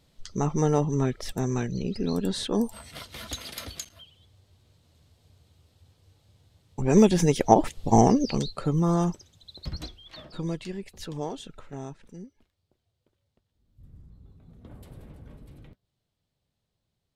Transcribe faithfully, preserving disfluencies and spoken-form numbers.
Machen wir noch mal zweimal Nägel oder so. Und wenn wir das nicht aufbauen, dann können wir, können wir direkt zu Hause craften.